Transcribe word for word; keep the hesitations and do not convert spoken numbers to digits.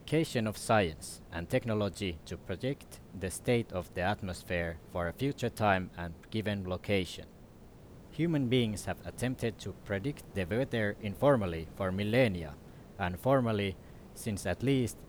application of science and technology to predict the state of the atmosphere for a future time and given location. Human beings have attempted to predict the weather informally for millennia, and formally since at least